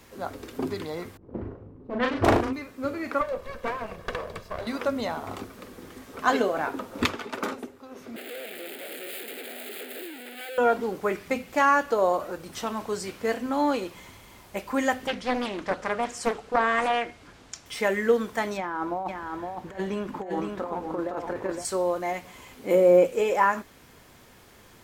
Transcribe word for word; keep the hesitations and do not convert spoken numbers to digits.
No, dei miei... Non mi, non mi ritrovo più tanto, so, aiutami a... Allora... Cosa si allora dunque, il peccato, diciamo così, per noi è quell'atteggiamento attraverso il quale ci allontaniamo dall'incontro con le altre persone eh, e anche